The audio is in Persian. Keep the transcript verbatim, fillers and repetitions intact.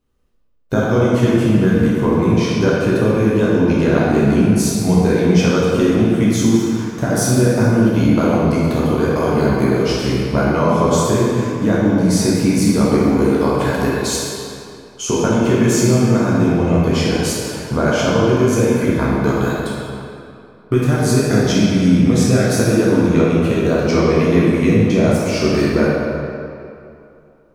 در حالی که کیمبرلی کورنیش در کتاب گلوری اهل لینز مدعی می شود که این فیلسوف تأثیر عمیقی بر آن دیکتاتور آینده داشته و ناخواسته یهودی ستیزی را به او القا کرده است. سخنی که بسیار محل مناقشه است و شواهد ضعیفی هم دارد. به طرز عجیبی مثل اکثر یهودیانی که در جامعه وین جذب شده و